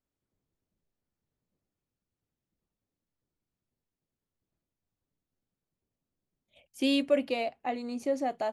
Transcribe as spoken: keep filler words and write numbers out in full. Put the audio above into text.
Sí, porque al inicio se atasca